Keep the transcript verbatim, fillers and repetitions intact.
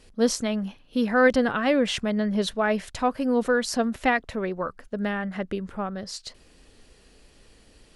Listening, he heard an Irishman and his wife talking over some factory work the man had been promised.